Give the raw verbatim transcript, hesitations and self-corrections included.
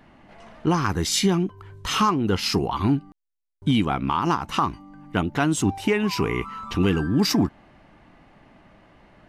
辣的香，烫的爽。一碗麻辣烫让甘肃天水成为了无数